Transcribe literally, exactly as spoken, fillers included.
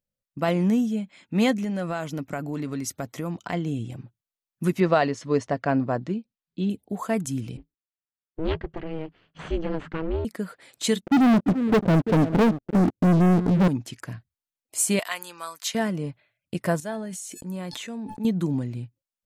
Больные медленно-важно прогуливались по трем аллеям, выпивали свой стакан воды и уходили. Некоторые, сидя на скамейках, чертили на или зонтика. Все они молчали и, казалось, ни о чем не думали,